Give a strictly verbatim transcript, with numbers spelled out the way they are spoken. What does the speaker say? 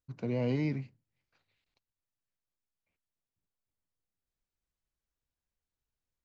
Me gustaría ir.